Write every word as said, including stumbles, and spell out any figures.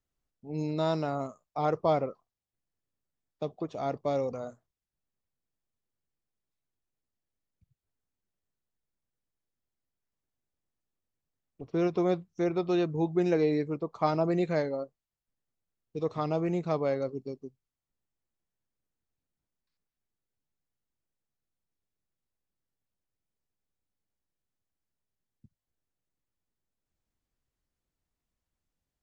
ना ना, आर पार। सब कुछ आर पार हो रहा है। तो फिर तुम्हें फिर तो तुझे भूख भी नहीं लगेगी, फिर तो खाना भी नहीं खाएगा। फिर तो खाना भी नहीं खा पाएगा फिर तो तू।